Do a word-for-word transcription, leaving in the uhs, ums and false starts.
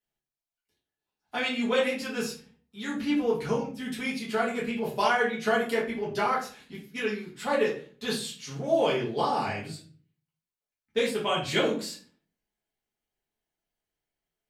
I mean, you went into this, your people have combed through tweets, you try to get people fired, you try to get people doxxed, you, you know, you try to destroy lives based upon jokes.